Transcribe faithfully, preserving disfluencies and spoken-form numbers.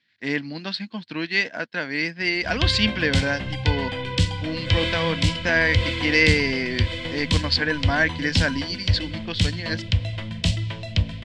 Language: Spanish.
El mundo se construye a través de algo simple, ¿verdad? Tipo, un protagonista que quiere eh, conocer el mar, quiere salir y su único sueño es